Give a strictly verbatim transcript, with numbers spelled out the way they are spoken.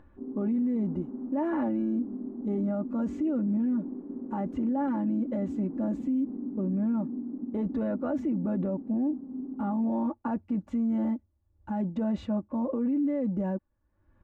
orílẹ̀-èdè, láàrin èèyàn kan sí òmíràn àti láàrin ẹ̀sìn kan sí òmíràn. Ètò ẹ̀kọ́ sì gbọdọ̀ kún àwọn akitiyan àjọṣọ̀kan orílẹ̀-èdè àgbáyé.